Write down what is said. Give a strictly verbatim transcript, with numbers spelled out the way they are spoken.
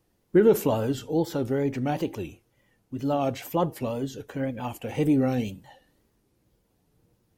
River flows also vary dramatically, with large flood flows occurring after heavy rain.